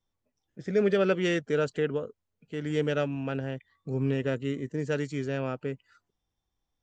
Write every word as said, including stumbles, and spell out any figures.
इसलिए मुझे मतलब ये तेरा स्टेट के लिए मेरा मन है घूमने का, कि इतनी सारी चीजें हैं वहाँ पे।